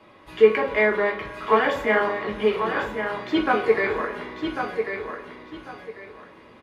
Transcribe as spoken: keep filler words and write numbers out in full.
Jacob Ehrbeck, Connor Snell, and Peyton Snell. Keep up the great work. Keep up the great work. Keep up the great work.